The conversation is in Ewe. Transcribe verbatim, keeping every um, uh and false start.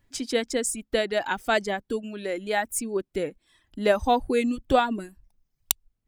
Tsitsetse si te ɖe afadza to ŋu le liatiwo te le xɔxɔe nutoa me.